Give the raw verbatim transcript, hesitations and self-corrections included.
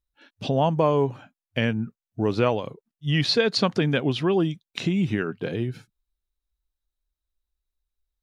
Palumbo and Rosello. You said something that was really key here, Dave.